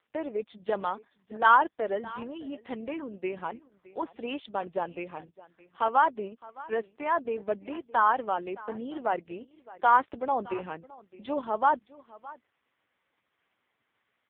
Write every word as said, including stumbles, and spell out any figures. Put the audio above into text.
ਪਾਤਰ ਵਿੱਚ ਜਮਾ ਲਾਰ ਤਰਲ ਜਿਵੇਂ ਹੀ ਠੰਡੇ ਹੁੰਦੇ ਹਨ, ਉਹ ਸ੍ਰੇਸ਼ ਬਣ ਜਾਂਦੇ ਹਨ। ਹਵਾ ਦੇ ਰਸਤਿਆਂ ਦੇ ਵੱਡੇ ਤਾਰ ਵਾਲੇ ਪਨੀਰ ਵਰਗੇ ਕਾਸਟ ਬਣਾਉਂਦੇ ਹਨ, ਜੋ ਹਵਾ